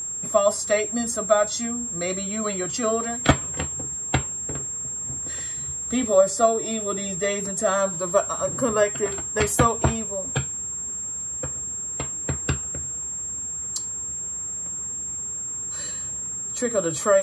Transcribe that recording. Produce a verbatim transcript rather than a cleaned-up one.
false statements about you, maybe you and your children. People are so evil these days and times, the uh, collective. They're so evil. Trick of the trade.